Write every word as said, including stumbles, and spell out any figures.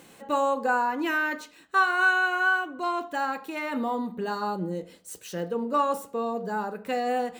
poganiać, a bo takie mam plany, sprzedam gospodarkę